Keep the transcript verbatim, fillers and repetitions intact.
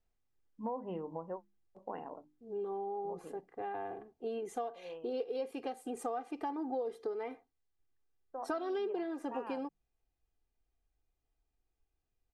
Morreu, morreu com ela. Nossa, Morreu. cara. E só É, e ia ficar assim, só vai ficar no gosto, né? só Só na ia, lembrança, porque não. sabe?